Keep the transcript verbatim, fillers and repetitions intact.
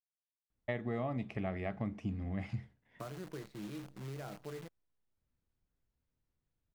ver, huevón, y que la vida continúe. Parce, pues sí, mira, por ejemplo,